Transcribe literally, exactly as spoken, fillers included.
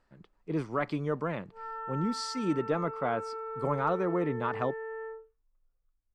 It is wrecking your brand. When you see the Democrats going out of their way to not help